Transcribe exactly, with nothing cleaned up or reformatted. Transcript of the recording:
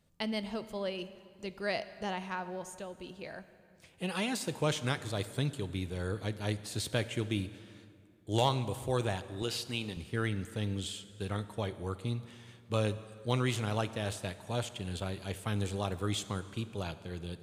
And then hopefully the grit that I have will still be here. And I ask the question not because I think you'll be there. I, I suspect you'll be long before that listening and hearing things that aren't quite working. But one reason I like to ask that question is I, I find there's a lot of very smart people out there that